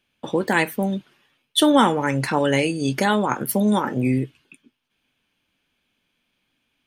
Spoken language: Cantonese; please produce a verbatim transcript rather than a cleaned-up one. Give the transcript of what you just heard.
好大風，中環環球里而家橫風橫雨